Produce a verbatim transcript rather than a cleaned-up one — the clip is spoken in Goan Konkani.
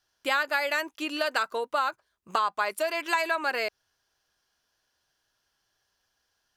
त्या गायडान किल्लो दाखोवपाक बापायचो रेट लायलो मरे.